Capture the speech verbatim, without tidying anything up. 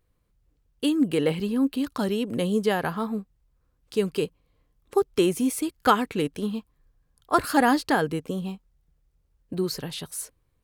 ان گلہریوں کے قریب نہیں جا رہا ہوں کیونکہ وہ تیزی سے کاٹ لیتی ہیں اور خراش ڈال دیتی ہیں۔ (دوسرا شخص)